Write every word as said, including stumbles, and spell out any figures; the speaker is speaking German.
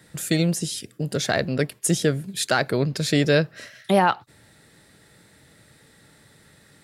und Film sich unterscheiden. Da gibt es sicher starke Unterschiede. Ja.